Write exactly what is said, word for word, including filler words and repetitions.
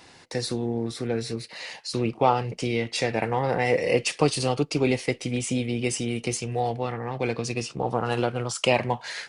su, sulle- su- sui guanti, eccetera, no? E, e c- poi ci sono tutti quegli effetti visivi che si, che si muovono, no? Quelle cose che si muovono nello, nello schermo.